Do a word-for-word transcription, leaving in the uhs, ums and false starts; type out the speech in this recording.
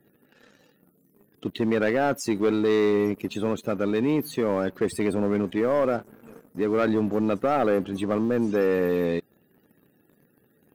tutti i miei ragazzi, quelli che ci sono stati all'inizio e questi che sono venuti ora, di augurargli un buon Natale, principalmente